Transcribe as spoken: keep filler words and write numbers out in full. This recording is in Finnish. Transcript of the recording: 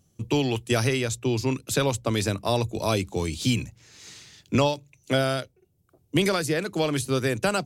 tullut ja heijastuu sun selostamisen alkuaikoihin. No, äh, minkälaisia ennakkovalmisteluita teen tänä